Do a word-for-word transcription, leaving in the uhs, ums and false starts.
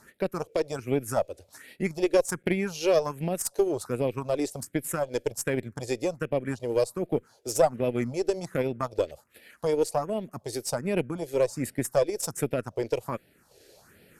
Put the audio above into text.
которых поддерживает Запад. Их делегация приезжала в Москву, сказал журналистам специальный представитель президента по Ближнему Востоку, замглавы МИДа Михаил Богданов. По его словам, оппозиционеры были в российской столице, цитата по Интерфаксу.